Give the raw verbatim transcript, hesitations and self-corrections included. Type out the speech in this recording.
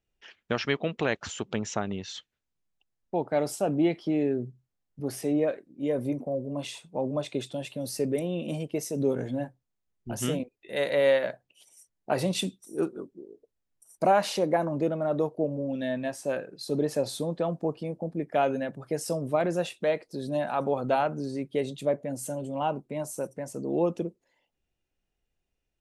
Eu acho meio complexo pensar nisso. Pô, cara, eu sabia que você ia, ia vir com algumas, algumas questões que iam ser bem enriquecedoras, né? Uhum, Assim, é, é, a gente, para chegar num denominador comum, né, nessa, sobre esse assunto é um pouquinho complicado, né? Porque são vários aspectos, né, abordados e que a gente vai pensando de um lado, pensa, pensa do outro.